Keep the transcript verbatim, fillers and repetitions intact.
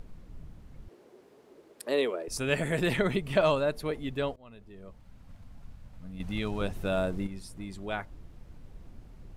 Anyway, so there, there we go. That's what you don't want to do when you deal with uh, these these whack